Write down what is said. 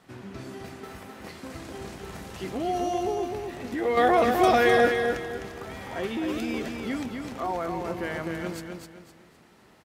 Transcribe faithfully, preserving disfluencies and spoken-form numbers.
Oh, you are on fire! I, you, you. Oh, I'm okay. I'm convinced.